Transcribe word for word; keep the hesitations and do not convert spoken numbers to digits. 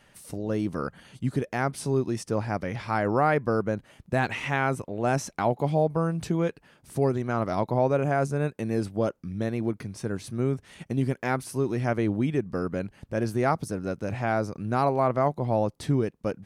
flavor. You could absolutely still have a high rye bourbon that has less alcohol burn to it for the amount of alcohol that it has in it and is what many would consider smooth. And you can absolutely have a wheated bourbon that is the opposite of that, that has not a lot of alcohol to it, but